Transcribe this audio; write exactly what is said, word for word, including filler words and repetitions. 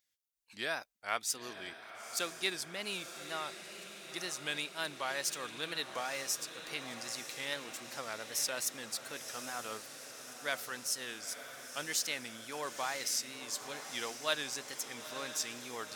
Yeah, absolutely. So get as many not get as many unbiased or limited biased opinions as you can, which would come out of assessments, could come out of references, understanding your biases, what you know, what is it that's influencing your